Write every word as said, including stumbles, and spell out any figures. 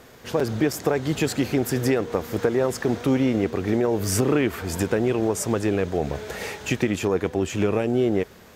Без трагических инцидентов. В итальянском Турине прогремел взрыв, сдетонировала самодельная бомба. Четыре человека получили ранения.